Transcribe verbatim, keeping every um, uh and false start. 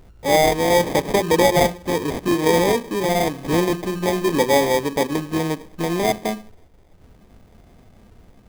और सबसे बढ़िया बात तो इसकी ये है कि यहाँ ड्रोन इक्विपमेंट भी लगा हुआ है जो पब्लिक ड्रोन इक्विपमेंट नहीं आता